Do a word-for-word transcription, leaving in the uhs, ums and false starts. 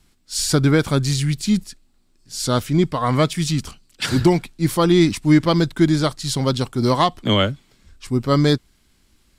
ça devait être à dix-huit titres, ça a fini par un vingt-huit titres. Et donc, il fallait, je pouvais pas mettre que des artistes, on va dire, que de rap. Ouais. Je pouvais pas mettre